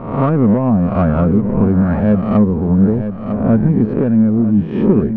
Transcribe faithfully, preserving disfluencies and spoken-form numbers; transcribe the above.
By the by, I added, putting my head out of the window, I think it's getting a little chilly.